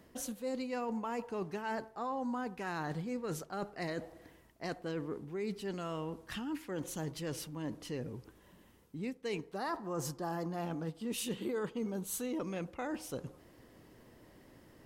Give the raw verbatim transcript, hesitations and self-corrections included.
This video Michael got, oh my God, he was up at, at the regional conference I just went to. You think that was dynamic, you should hear him and see him in person.